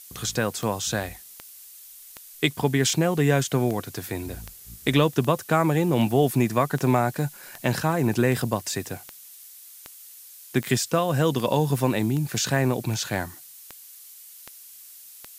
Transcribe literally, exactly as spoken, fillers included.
gesteld zoals zij. Ik probeer snel de juiste woorden te vinden. Ik loop de badkamer in om Wolf niet wakker te maken en ga in het lege bad zitten. De kristalheldere ogen van Emin verschijnen op mijn scherm.